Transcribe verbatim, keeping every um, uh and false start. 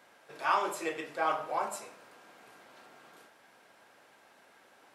The balancing had been found wanting.